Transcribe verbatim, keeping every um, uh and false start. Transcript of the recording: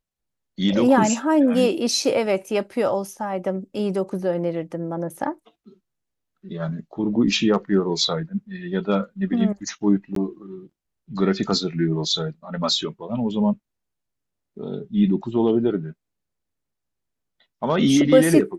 İyi Yani dokuz. hangi Yani işi evet yapıyor olsaydım i dokuzu önerirdin bana sen? yani kurgu işi yapıyor olsaydın e, ya da ne bileyim Hmm. üç boyutlu e, grafik hazırlıyor olsaydın, animasyon falan, o zaman e, i dokuz olabilirdi. Ama Şu iyiliğiyle basit yapabilir.